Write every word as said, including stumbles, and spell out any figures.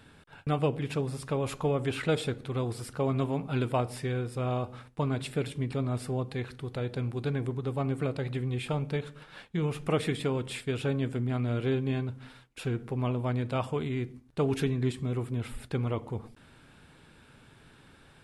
Nowe oblicze uzyskała szkoła w Wierzchlewie, która uzyskała nową elewację za ponad ćwierć miliona złotych. Tutaj ten budynek wybudowany w latach dziewięćdziesiątych już prosił się o odświeżenie, wymianę rynien czy pomalowanie dachu i to uczyniliśmy również w tym roku.